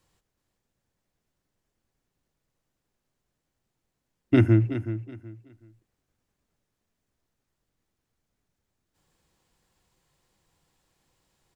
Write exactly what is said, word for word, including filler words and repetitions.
Hı hı, hı hı, hı hı, hı hı.